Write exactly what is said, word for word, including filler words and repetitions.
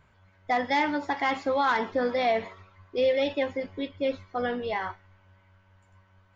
They left Saskatchewan to live near relatives in British Columbia.